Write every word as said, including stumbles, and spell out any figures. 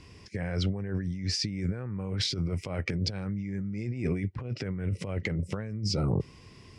Guys, whenever you see them most of the fucking time, you immediately put them in fucking friend zone.